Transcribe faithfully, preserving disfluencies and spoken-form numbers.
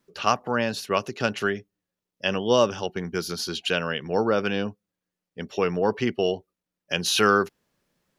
top brands throughout the country and love helping businesses generate more revenue, employ more people, and serve